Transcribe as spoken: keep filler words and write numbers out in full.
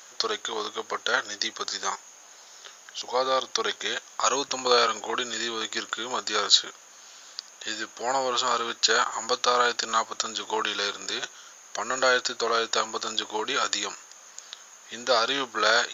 துறைக்கு ஒதுக்கப்பட்ட நிதி பற்றி தான். சுகாதாரத்துறைக்கு அறுபத்தொன்பதாயிரம் கோடி நிதி ஒதுக்கியிருக்கு மத்திய அரசு. இது போன வருஷம் அறிவித்த ஐம்பத்தாறாயிரத்தி நாற்பத்தஞ்சு கோடியிலிருந்து பன்னெண்டாயிரத்தி தொள்ளாயிரத்தி ஐம்பத்தஞ்சு கோடி அதிகம். இந்த அறிவிப்பில்